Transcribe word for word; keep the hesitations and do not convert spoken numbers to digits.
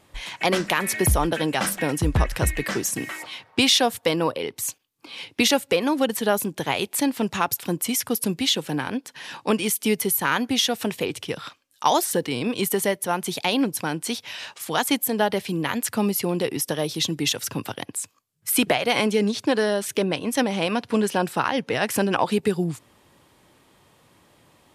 einen ganz besonderen Gast bei uns im Podcast begrüßen. Bischof Benno Elbs. Bischof Benno wurde zweitausenddreizehn von Papst Franziskus zum Bischof ernannt und ist Diözesanbischof von Feldkirch. Außerdem ist er seit zweitausendeinundzwanzig Vorsitzender der Finanzkommission der österreichischen Bischofskonferenz. Sie beide eint ja nicht nur das gemeinsame Heimatbundesland Vorarlberg, sondern auch ihr Beruf.